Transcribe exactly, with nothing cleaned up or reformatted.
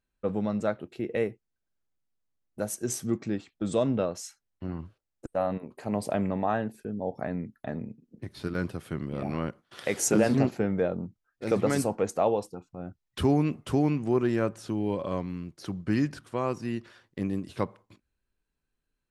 oder wo man sagt, okay, ey, das ist wirklich besonders, mhm. dann kann aus einem normalen Film auch ein, ein exzellenter Film werden. Ja, exzellenter also, Film werden. Ich glaube, das ist auch bei Star Wars der Fall. Ton, Ton wurde ja zu, ähm, zu Bild quasi in den, ich glaube,